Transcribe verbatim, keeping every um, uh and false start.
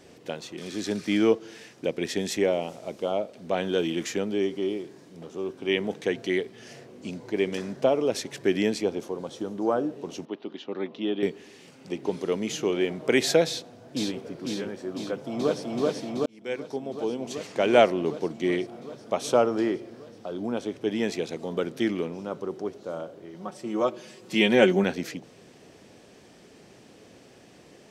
En ese sentido, la presencia acá va en la dirección de que nosotros creemos que hay que incrementar las experiencias de formación dual. Por supuesto que eso requiere de compromiso de empresas y de instituciones educativas y ver cómo podemos escalarlo, porque pasar de algunas experiencias a convertirlo en una propuesta masiva tiene algunas dificultades.